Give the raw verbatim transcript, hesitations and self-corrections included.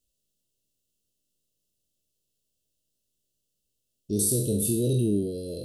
يس كان في برضه